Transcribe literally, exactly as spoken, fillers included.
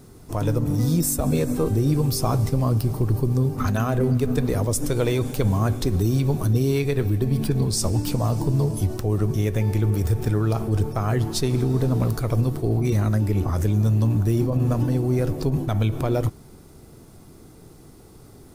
പലതും ഈ സമയത്ത് ദൈവം സാധ്യമാക്കി കൊടുക്കുന്നു. അനാരോഗ്യത്തിൻ്റെ അവസ്ഥകളെയൊക്കെ മാറ്റി ദൈവം അനേകരെ വിടുവിക്കുന്നു, സൗഖ്യമാക്കുന്നു. ഇപ്പോഴും ഏതെങ്കിലും വിധത്തിലുള്ള ഒരു താഴ്ചയിലൂടെ നമ്മൾ കടന്നു പോവുകയാണെങ്കിൽ അതിൽ നിന്നും ദൈവം നമ്മെ ഉയർത്തും. നമ്മൾ പലർ